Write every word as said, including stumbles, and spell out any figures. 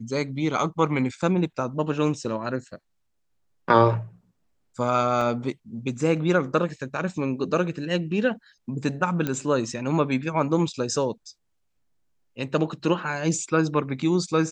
زي كبيرة أكبر من الفاميلي بتاعت بابا جونز لو عارفها. اه. فبيتزاية كبيرة لدرجة أنت عارف من درجة اللي هي كبيرة بتتباع بالسلايس، يعني هما بيبيعوا عندهم سلايسات. يعني أنت ممكن تروح عايز سلايس باربيكيو، سلايس